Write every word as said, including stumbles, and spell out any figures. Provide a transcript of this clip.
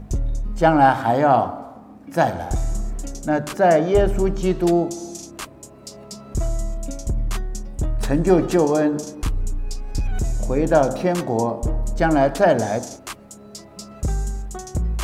将来还要再来。那在耶稣基督成就救恩，回到天国，将来再来